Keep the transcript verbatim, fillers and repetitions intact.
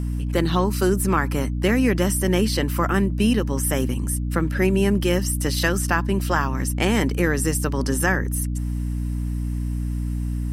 Then Whole Foods Market. They're your destination for unbeatable savings, from premium gifts to show-stopping flowers and irresistible desserts.